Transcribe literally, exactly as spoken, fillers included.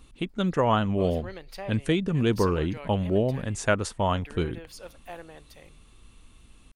Heat them dry and warm, and feed them liberally on warm and satisfying food.